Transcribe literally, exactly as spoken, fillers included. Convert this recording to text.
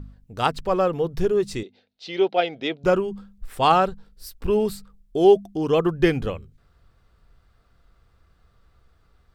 গাছপালার মধ্যে রয়েছে চির পাইন দেবদারু, ফার, স্প্রুস, ওক ও রডোডেনড্রন।